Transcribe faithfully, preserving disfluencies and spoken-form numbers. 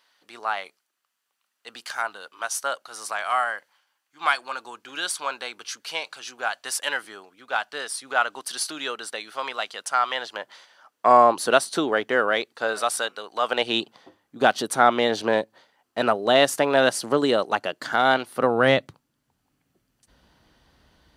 be like, it be kind of messed up because it's like, all right, you might want to go do this one day, but you can't because you got this interview. You got this. You got to go to the studio this day. You feel me? Like your time management. Um, so that's two right there, right? Because I said the love and the hate. You got your time management. And the last thing that's really a like a con for the rap,